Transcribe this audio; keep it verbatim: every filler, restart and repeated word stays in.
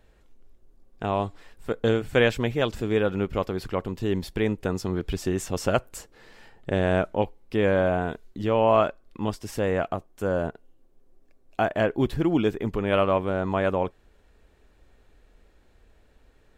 Ja, för, för er som är helt förvirrade, nu pratar vi såklart om teamsprinten som vi precis har sett. Eh, och eh, jag måste säga att eh, är otroligt imponerad av eh, Maja Dahl.